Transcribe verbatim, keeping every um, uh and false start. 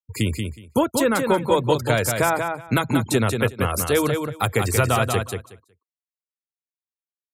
Poďte na kompot bodka es ká, nakúpte na pätnásť eur a keď zadáte